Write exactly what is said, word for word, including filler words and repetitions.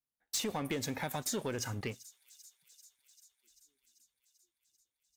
七环变成开发智慧的场景。